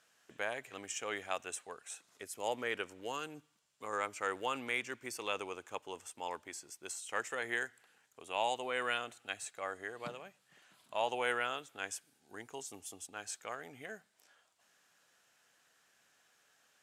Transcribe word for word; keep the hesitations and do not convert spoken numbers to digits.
bag. Let me show you how this works. It's all made of one, or I'm sorry, one major piece of leather with a couple of smaller pieces. This starts right here, goes all the way around. Nice scar here, by the way. All the way around, nice wrinkles and some nice scarring here.